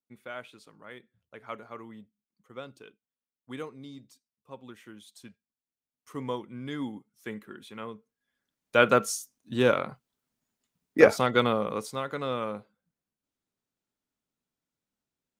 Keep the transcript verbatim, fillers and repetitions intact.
fascism, right? Like how do how do we prevent it? We don't need publishers to promote new thinkers, you know? That that's yeah. Yeah. That's not gonna that's not gonna